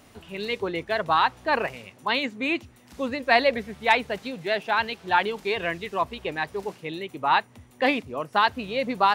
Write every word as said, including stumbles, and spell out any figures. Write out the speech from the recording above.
खेलने को लेकर बात कर रहे हैं। वहीं इस बीच कुछ दिन पहले बीसीसीआई सचिव जय शाह ने खिलाड़ियों के रणजी ट्रॉफी के मैचों को खेलने की बात कही थी और साथ ही ये भी बात